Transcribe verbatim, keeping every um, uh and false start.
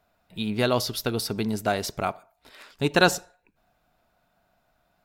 I wiele osób z tego sobie nie zdaje sprawy. No i teraz